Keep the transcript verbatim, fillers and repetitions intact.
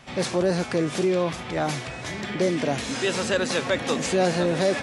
Es por eso que el frío ya entra. Empieza a hacer ese efecto. Empieza a hacer efecto.